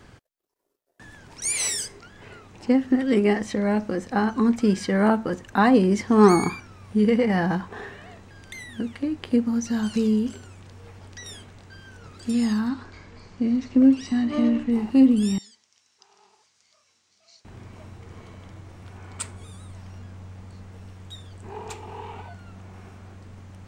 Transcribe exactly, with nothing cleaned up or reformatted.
Definitely got Sirocco's, uh, Auntie Sirocco's eyes, huh? Yeah. Okay, Kibblezobby. Yeah. Here's Kabuki-san headed for the food again.